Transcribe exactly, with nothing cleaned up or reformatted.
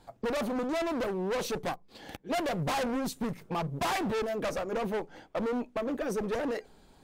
But if you are the worshipper, let the Bible speak. My Bible and Casa, I mean, I mean, I mean,